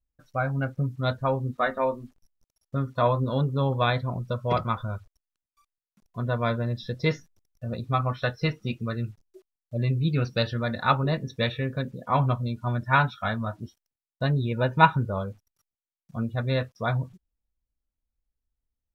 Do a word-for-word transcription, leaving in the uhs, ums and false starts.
zweihundert, fünfhunderttausend, zweitausend, fünftausend und so weiter und so fort mache. Und dabei, wenn ich Statist, ich mache auch Statistiken bei dem, bei den Video-Special, bei den Abonnenten-Special, könnt ihr auch noch in den Kommentaren schreiben, was ich dann jeweils machen soll. Und ich habe jetzt zweihundert,